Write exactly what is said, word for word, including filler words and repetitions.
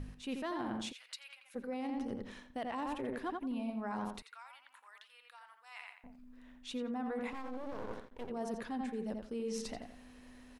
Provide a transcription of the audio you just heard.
She found she had taken for granted that after accompanying Ralph to Gardencourt he had gone away. She remembered how little it was a country that pleased him.